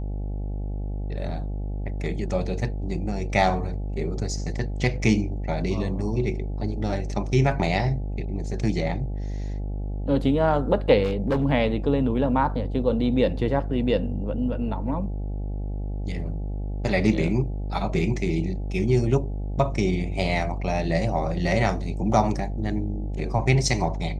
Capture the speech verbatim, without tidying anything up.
Dạ. Kiểu như tôi tôi thích những nơi cao rồi, kiểu tôi sẽ thích trekking rồi đi lên núi, thì kiểu có những nơi không khí mát mẻ, kiểu mình sẽ thư giãn. Ờ, chính là bất kể đông hè thì cứ lên núi là mát nhỉ, chứ còn đi biển chưa chắc, đi biển vẫn vẫn nóng lắm. Dạ. Với lại đi Dạ. biển, ở biển thì kiểu như lúc bất kỳ hè hoặc là lễ hội lễ nào thì cũng đông cả, nên kiểu không khí nó sẽ ngột ngạt.